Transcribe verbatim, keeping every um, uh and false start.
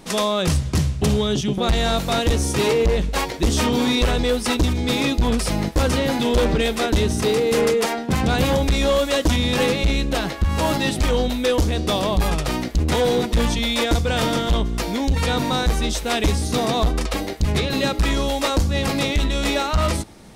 voz, um anjo vai aparecer, destruir a meus inimigos, fazendo eu prevalecer. Caiam-me à minha direita, onde ao meu redor. Com o Deus de Abraão, nunca mais estarei só. Ele abriu o mar vermelho e aos